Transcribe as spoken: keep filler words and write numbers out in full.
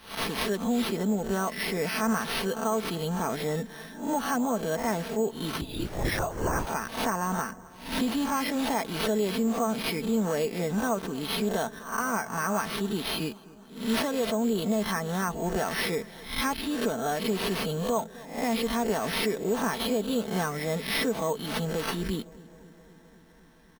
此次通缉的目标是哈马斯高级领导人穆罕默德·戴夫以及其副手拉法·萨拉马。袭击发生在以色列军方指定为人道主义区的阿尔马瓦西地区。以色列总理内塔尼亚胡表示，他批准了这次行动，但是他表示无法确定两人是否已经被击毙。